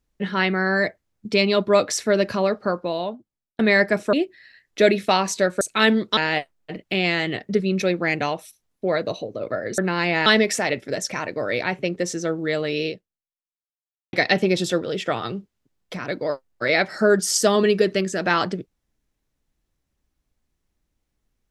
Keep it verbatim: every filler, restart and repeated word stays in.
Oppenheimer, Daniel Brooks for The Color Purple, America for Jodie Foster for I'm Glad, and Davine Joy Randolph for The Holdovers. For Naya, I'm excited for this category. I think this is a really, I think it's just a really strong category. I've heard so many good things about